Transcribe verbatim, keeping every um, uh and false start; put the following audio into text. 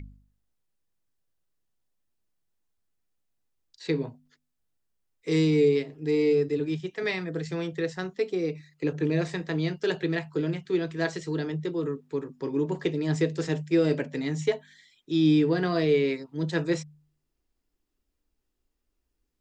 Sí, po. Eh, de, de lo que dijiste me, me pareció muy interesante que, que los primeros asentamientos, las primeras colonias tuvieron que darse seguramente por, por, por grupos que tenían cierto sentido de pertenencia y bueno, eh, muchas veces